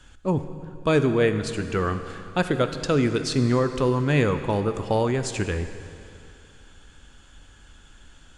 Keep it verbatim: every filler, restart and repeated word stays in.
Oh, by the way, Mister Durham, I forgot to tell you that Signor Tolomeo called at the hall yesterday.